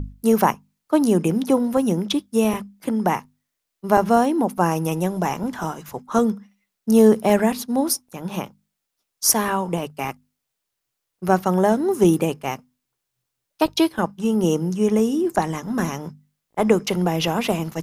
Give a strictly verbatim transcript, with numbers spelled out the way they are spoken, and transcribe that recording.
Như vậy, có nhiều điểm chung với những triết gia khinh bạc và với một vài nhà nhân bản thời Phục Hưng như Erasmus chẳng hạn, sao Descartes và phần lớn vì Descartes. Các triết học duy nghiệm, duy lý và lãng mạn đã được trình bày rõ ràng và